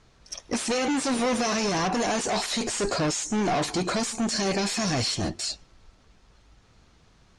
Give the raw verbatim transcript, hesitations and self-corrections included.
Es werden sowohl variable als auch fixe Kosten auf die Kostenträger verrechnet.